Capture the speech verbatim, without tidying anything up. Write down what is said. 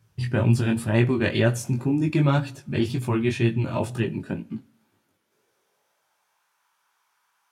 Ich bei unseren Freiburger Ärzten kundig gemacht, welche Folgeschäden auftreten könnten.